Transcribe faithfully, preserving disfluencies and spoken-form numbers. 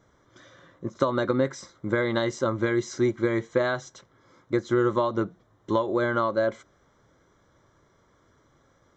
Install Megamix. Very nice, um, very sleek, very fast. Gets rid of all the bloatware and all that.